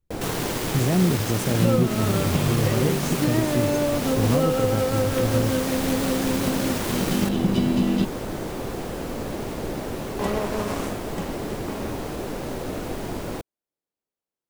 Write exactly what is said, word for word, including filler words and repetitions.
Землі засаджені вікнами були галейські старики, мало придатні до плавання.